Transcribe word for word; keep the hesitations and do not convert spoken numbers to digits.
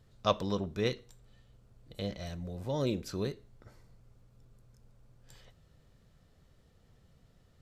up a little bit and add more volume to it.